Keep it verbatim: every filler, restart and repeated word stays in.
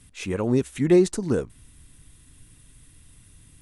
She had only a few days to live.